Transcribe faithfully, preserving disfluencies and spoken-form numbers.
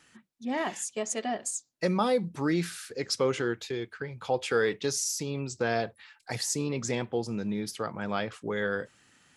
Yes, yes, it is. In my brief exposure to Korean culture, it just seems that I've seen examples in the news throughout my life where